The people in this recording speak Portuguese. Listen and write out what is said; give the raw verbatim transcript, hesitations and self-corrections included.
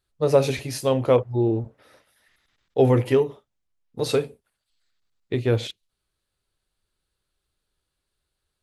Mas achas que isso não é um bocado overkill? Não sei. O que é que achas?